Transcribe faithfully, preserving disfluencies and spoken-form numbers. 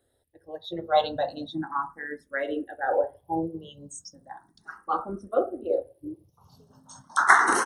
a collection of writing by Asian authors writing about what home means to them. Welcome to both of you.